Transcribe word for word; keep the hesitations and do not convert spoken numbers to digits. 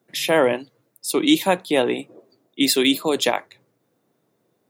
Sharon, su hija Kelly y su hijo Jack.